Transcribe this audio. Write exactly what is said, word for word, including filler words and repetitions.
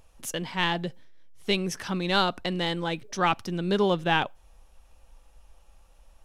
and had things coming up and then like dropped in the middle of that